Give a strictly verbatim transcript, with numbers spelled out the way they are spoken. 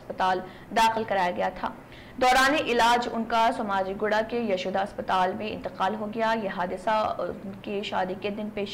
अस्पताल दाखिल कराया गया था। दौरान इलाज उनका सोमाजीगुड़ा के यशोदा अस्पताल में इंतकाल हो गया। यह हादसा उनकी शादी के दिन पेश